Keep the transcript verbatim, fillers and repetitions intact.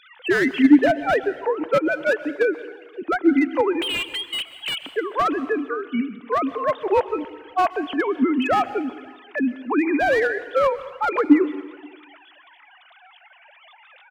将距离两台的从the London tickets like we told you. In Protestant Turkey, Russell Russell Wilson often steals Moon Johnson, and winning in that area, so I'm with you.